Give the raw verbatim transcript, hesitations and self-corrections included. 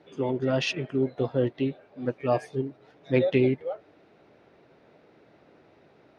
Longlash include Doherty, McLaughlin, McDade.